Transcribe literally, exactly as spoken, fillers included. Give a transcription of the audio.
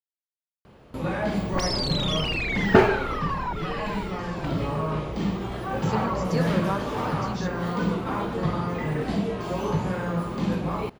Салют, сделай лампу потише.